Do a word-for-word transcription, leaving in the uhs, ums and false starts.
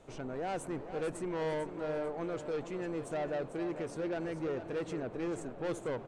Jasni. Recimo ono što je činjenica da otprilike svega negdje trećina, trideset posto